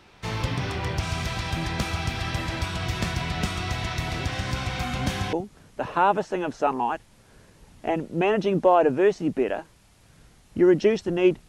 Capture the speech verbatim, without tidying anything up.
The harvesting of sunlight and managing biodiversity better, you reduce the need